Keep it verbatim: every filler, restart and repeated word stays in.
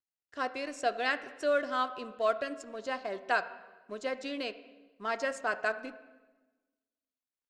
खातीर सगळ्यांत चड हांव इम्पोर्टन्स म्हज्या हेल्थाक, म्हज्या जिणेक, म्हाज्या स्वाताक दित